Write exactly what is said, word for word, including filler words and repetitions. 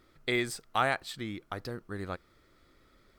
is I actually I don't really like